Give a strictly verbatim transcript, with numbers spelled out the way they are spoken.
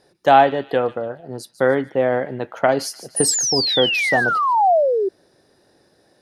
Died at Dover and is buried there in the Christ Episcopal Church Cemetery.